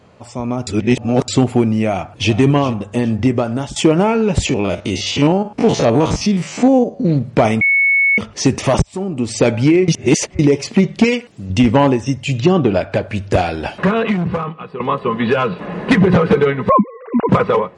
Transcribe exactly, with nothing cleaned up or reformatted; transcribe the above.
Sophonia. Je demande un débat national sur la question pour savoir s'il faut ou pas cette façon de s'habiller, et il expliquait devant les étudiants de la capitale. Quand une femme a seulement son visage, qui peut savoir c'est une femme? Pas savoir.